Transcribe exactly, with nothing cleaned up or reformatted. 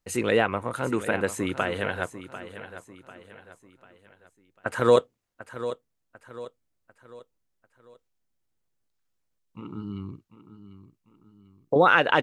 สิ่งหลายอย่างมันค่อนข้างดูแฟนตาซีไปใช่ไหมครับอรรถรสอรรถรสอรรถรสอรรถรสอรรถรสอืมอืมอืมอืมอืมผมว่าอาจอาจ